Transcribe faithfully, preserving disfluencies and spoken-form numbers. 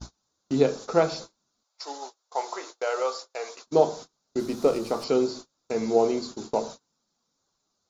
he had crashed through concrete barriers and ignored repeated instructions and warnings to stop.